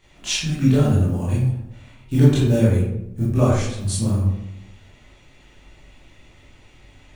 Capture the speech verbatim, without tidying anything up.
Should it be done in the morning? He looked at Mary, who blushed and smiled.